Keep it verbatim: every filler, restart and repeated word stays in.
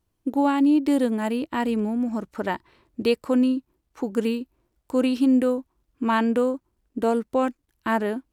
ग'वानि दोरोङारि आरिमु महरफोरा देखनी, फुगड़ी, करिडिन्हो, मान्डो, डलपड आरो